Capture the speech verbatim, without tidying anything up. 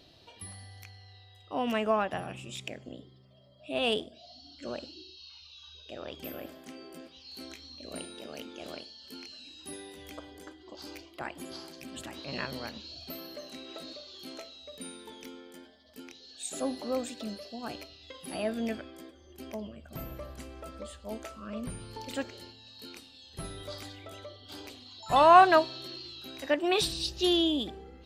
Oh my god, that actually scared me. Hey, get away. Get away, get away. Get away, get away, get away. Go, go, go. Die. Just die and now run. So gross he can fly. I have never. Oh my god. This whole time. It's like. Oh no. I got Misty.